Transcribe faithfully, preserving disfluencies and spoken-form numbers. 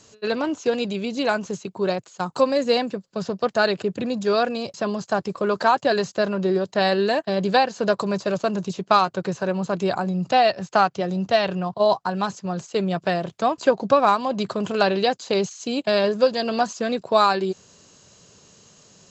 delle mansioni di vigilanza e sicurezza. Come esempio posso portare che i primi giorni siamo stati collocati all'esterno degli hotel, eh, diverso da come c'era stato anticipato che saremmo stati, all'inter- stati all'interno o al massimo al semiaperto. Ci occupavamo di controllare gli accessi eh, svolgendo mansioni quali